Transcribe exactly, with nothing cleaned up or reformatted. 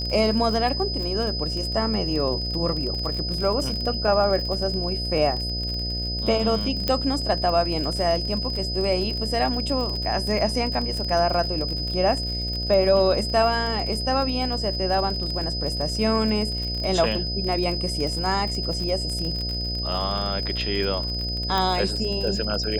el moderar contenido de por sí está medio turbio, porque pues luego sí tocaba ver cosas muy feas. Pero uh-huh. TikTok nos trataba bien, o sea, el tiempo que estuve ahí, pues era mucho, hacían cambios a cada rato y lo que tú quieras, pero estaba estaba bien, o sea, te daban tus buenas prestaciones, en la sí. oficina habían que sí snacks y cosillas así. Ah, qué chido. Ay, eso, sí. Eso me hace bien